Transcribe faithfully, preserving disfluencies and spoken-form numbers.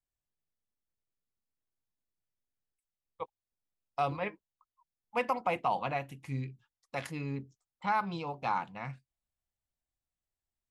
เออไม่ไม่ต้องไปต่อก็ได้คือแต่คือถ้ามีโอกาสนะ